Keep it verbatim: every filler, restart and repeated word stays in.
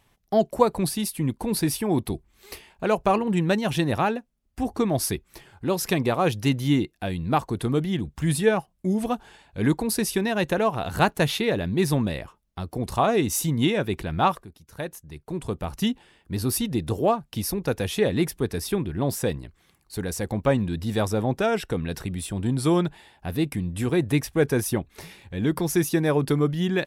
En quoi consiste une concession auto ? Alors parlons d'une manière générale. Pour commencer, lorsqu'un garage dédié à une marque automobile ou plusieurs ouvre, le concessionnaire est alors rattaché à la maison mère. Un contrat est signé avec la marque qui traite des contreparties, mais aussi des droits qui sont attachés à l'exploitation de l'enseigne. Cela s'accompagne de divers avantages comme l'attribution d'une zone avec une durée d'exploitation. Le concessionnaire automobile